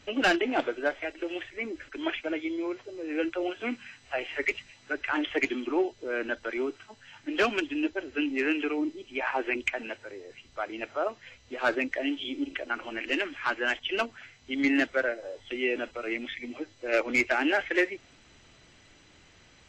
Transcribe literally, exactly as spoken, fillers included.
ግን አንደኛ በብዛት ያለው ሙስሊም ግማሽ በላይ የሚወልደው የበልጠው ሙስሊም ሳይሰግድ በቃ አንሰግድም ብሎ ነበር የወጣው እንደውም ምንድን ነበር የዘንድሮውን ኢድ የሐዘን ቀን ነበር ሲባል የነበረው የሐዘን ቀን እንጂ የኢድ ቀን አልሆነልንም ሐዘናችን ነው የሚል ነበር የነበረ የሙስሊም ህዝብ ሁኔታና ስለዚህ